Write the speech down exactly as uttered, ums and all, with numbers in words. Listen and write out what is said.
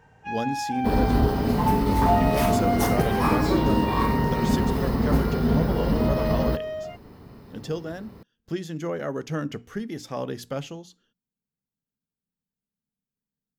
One scene was the episode shot on November eleventh with our six-part coverage of Home Alone for the holidays. Until then, please enjoy our return to previous holiday specials